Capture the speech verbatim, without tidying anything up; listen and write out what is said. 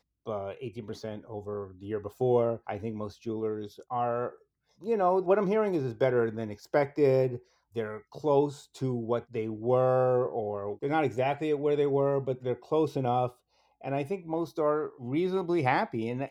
uh, eighteen percent over the year before. I think most jewelers are, you know, what I'm hearing is it's better than expected. They're close to what they were, or they're not exactly at where they were, but they're close enough. And I think most are reasonably happy. And